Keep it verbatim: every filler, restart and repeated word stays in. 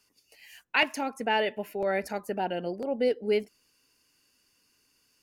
I've talked about it before. I talked about it a little bit with